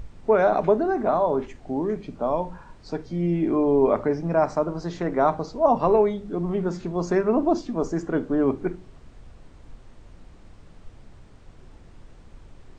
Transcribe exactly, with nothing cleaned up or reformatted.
Pô, é, a banda é legal, a gente curte e tal. Só que o, a coisa engraçada é você chegar e falar assim, ó, oh, Halloween, eu não vim assistir vocês, mas eu não vou assistir vocês tranquilo.